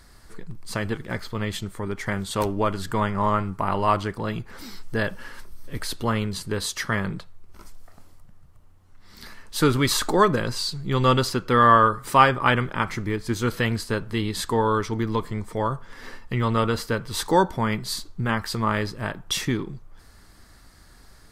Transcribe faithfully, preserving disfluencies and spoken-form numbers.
scientific explanation for the trend. So what is going on biologically that explains this trend? So as we score this, you'll notice that there are five item attributes. These are things that the scorers will be looking for. And you'll notice that the score points maximize at two.